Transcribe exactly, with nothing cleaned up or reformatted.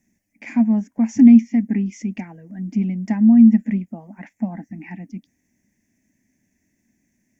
Cafodd gwasanaethau brys eu galw yn dilyn damwain ddifrifol ar ffordd yng Ngheredigion.